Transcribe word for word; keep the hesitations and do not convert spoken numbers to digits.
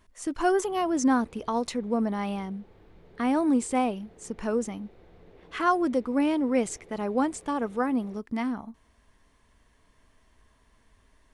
Supposing I was not the altered woman I am, I only say, supposing, how would the grand risk that I once thought of running look now?